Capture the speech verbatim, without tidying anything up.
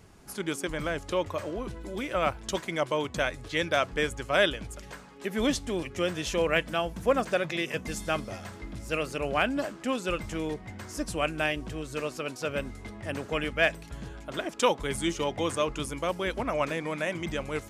Studio seven Live Talk, we are talking about uh, gender-based violence. If you wish to join the show right now, phone us directly at this number, zero zero one, two zero two, six one nine, two zero seven seven, and we'll call you back. And Live Talk, as usual, goes out to Zimbabwe on our nine oh nine medium wave